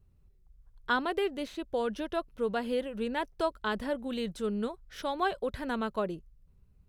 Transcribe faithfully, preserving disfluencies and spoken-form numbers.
আমাদের দেশে পর্যটক প্রবাহের ঋণাত্মক আধারগুলির জন্য সময় ওঠানামা করে।